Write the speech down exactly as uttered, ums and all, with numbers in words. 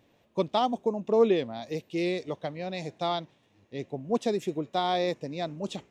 Contábamos con un problema, es que los camiones estaban eh, con muchas dificultades, tenían muchas